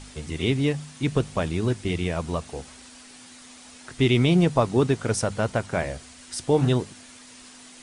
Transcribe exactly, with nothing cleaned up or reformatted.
деревья и подпалило перья облаков. К перемене погоды красота такая, вспомнил